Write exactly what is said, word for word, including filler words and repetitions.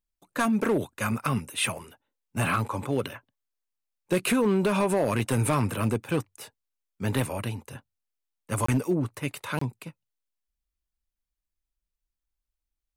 Och han bråkade med Andersson när han kom på det. Det kunde ha varit en vandrande prutt, men det var det inte. Det var en otäck tanke.